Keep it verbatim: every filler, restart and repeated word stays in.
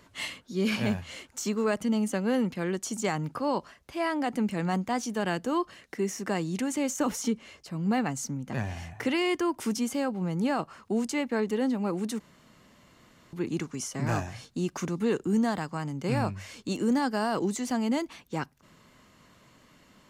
예, 네. 지구 같은 행성은 별로 치지 않고 태양 같은 별만 따지더라도 그 수가 이루 셀 수 없이 정말 많습니다. 네. 그래도 굳이 세어보면요. 우주의 별들은 정말 우주 을 이루고 있어요. 네. 이 그룹을 은하라고 하는데요. 음. 이 은하가 우주상에는 약